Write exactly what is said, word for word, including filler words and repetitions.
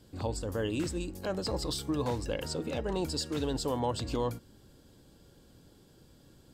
holster very easily, and there's also screw holes there, so if you ever need to screw them in somewhere more secure,